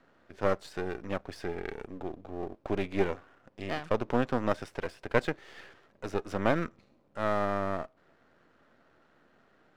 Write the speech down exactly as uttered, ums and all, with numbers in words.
И това, че се, някой се го, го коригира. И да. Това допълнително внася стрес. Така че, за, за мен, а,